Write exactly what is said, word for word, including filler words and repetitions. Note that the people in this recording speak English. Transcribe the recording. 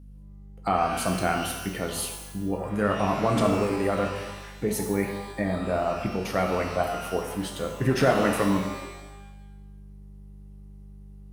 um, sometimes because there are one's on the way to the other, basically, and uh, people traveling back and forth used to, if you're traveling from